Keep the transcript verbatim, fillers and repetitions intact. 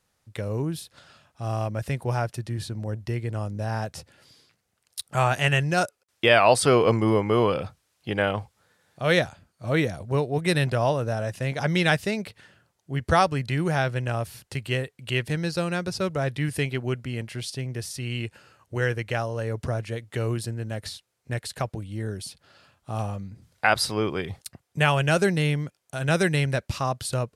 goes. Um, I think we'll have to do some more digging on that. Uh, and another, yeah, also Oumuamua, you know. Oh yeah, oh yeah. We'll we'll get into all of that. I think. I mean, I think we probably do have enough to get give him his own episode, but I do think it would be interesting to see where the Galileo project goes in the next next couple years. Um, Absolutely. Now, another name, another name that pops up